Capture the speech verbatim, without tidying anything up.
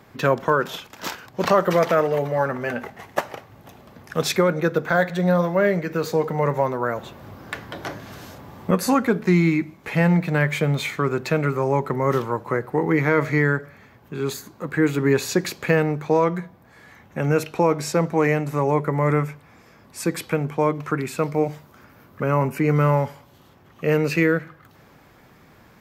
Detail parts. We'll talk about that a little more in a minute. Let's go ahead and get the packaging out of the way and get this locomotive on the rails. Let's look at the pin connections for the tender of the locomotive real quick. What we have here is just appears to be a six pin plug, and this plugs simply into the locomotive. Six pin plug, pretty simple. Male and female ends here.